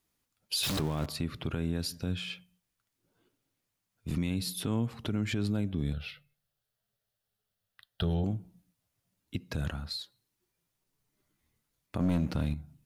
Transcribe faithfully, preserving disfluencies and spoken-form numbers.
w sytuacji, w której jesteś, w miejscu, w którym się znajdujesz, tu i teraz. Pamiętaj,